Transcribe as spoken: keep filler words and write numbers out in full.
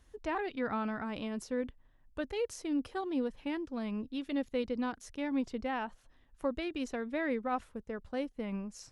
"Doubt it, Your Honor," I answered, "but they'd soon kill me with handling, even if they did not scare me to death, for babies are very rough with their playthings."